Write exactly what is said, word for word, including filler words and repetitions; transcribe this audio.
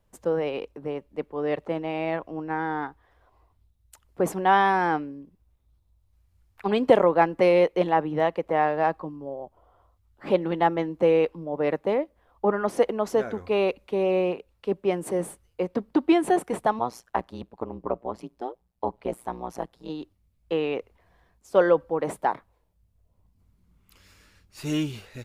esto de, de, de poder tener una, pues una, una interrogante en la vida que te haga como genuinamente moverte. Bueno, no sé, no sé claro. tú qué, qué, qué pienses. Eh, ¿tú, ¿Tú piensas que estamos aquí con un propósito o que estamos aquí eh, solo por estar? Sí,